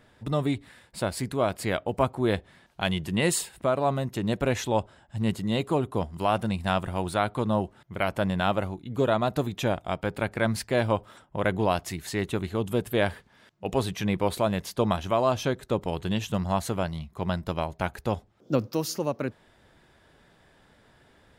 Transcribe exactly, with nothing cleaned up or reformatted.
Obnovy sa situácia opakuje. Ani dnes v parlamente neprešlo hneď niekoľko vládnych návrhov zákonov, vrátane návrhu Igora Matoviča a Petra Kremského o regulácii v sieťových odvetviach. Opozičný poslanec Tomáš Valášek to po dnešnom hlasovaní komentoval takto. No doslova pre...